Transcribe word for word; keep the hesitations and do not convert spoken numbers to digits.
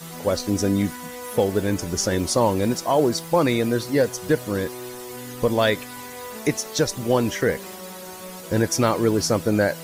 questions and you fold it into the same song, and it's always funny, and there's yeah it's different, but like it's just one trick, and it's not really something that